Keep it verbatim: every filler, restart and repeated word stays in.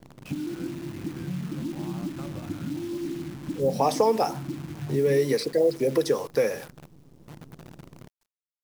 我滑双板，因为也是刚学不久，对。